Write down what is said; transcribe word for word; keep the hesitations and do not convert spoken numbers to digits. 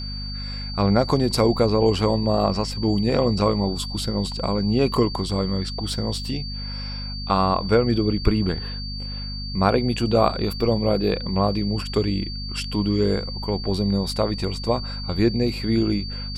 Ale nakoniec sa ukázalo, že on má za sebou nielen zaujímavú skúsenosť, ale niekoľko zaujímavých skúseností a veľmi dobrý príbeh. Marek Mičuda je v prvom rade mladý muž, ktorý študuje okolo pozemného staviteľstva a v jednej chvíli